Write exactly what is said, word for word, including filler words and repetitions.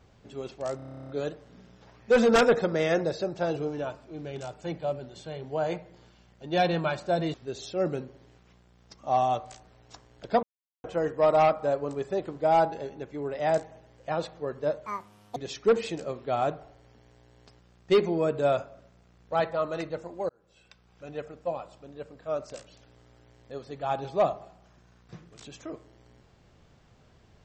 to us for our good. There's another command that sometimes we may not we may not think of in the same way, and yet in my studies this sermon, uh, a couple of churches brought out that when we think of God, and if you were to add ask for a, de- a description of God, people would uh, write down many different words, many different thoughts, many different concepts. They would say God is love, which is true.